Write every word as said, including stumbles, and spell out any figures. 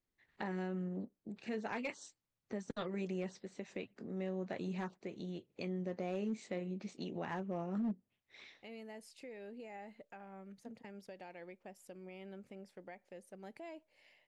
Um, because I guess there's not really a specific meal that you have to eat in the day, so you just eat whatever. I mean, that's true. Yeah. Um, sometimes my daughter requests some random things for breakfast. I'm like, hey,